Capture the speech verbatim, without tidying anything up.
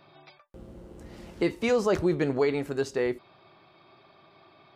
It feels like we've been waiting for this day